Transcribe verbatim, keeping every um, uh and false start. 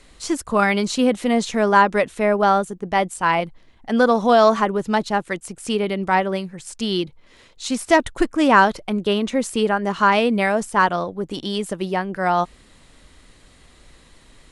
Missus Corn, and she had finished her elaborate farewells at the bedside, and little Hoyle had with much effort succeeded in bridling her steed. She stepped quickly out and gained her seat on the high, narrow saddle with the ease of a young girl.